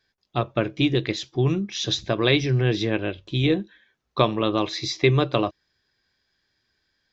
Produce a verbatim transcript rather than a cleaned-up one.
A partir d'aquest punt s'estableix una jerarquia com la del sistema telefònic.